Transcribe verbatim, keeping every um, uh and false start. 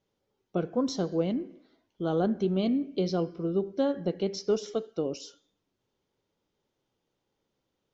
Per consegüent, l'alentiment és el producte d'aquests dos factors.